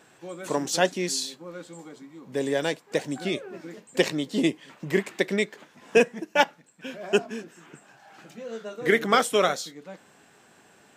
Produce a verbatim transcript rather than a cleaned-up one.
From Sakis Delianaki. Τεχνική. Τεχνική. Greek technique. Greek Mastoras.